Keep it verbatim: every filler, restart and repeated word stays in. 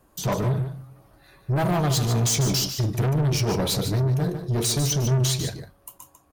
L'obra narra les relacions entre una jove serventa i el seu segon ancià.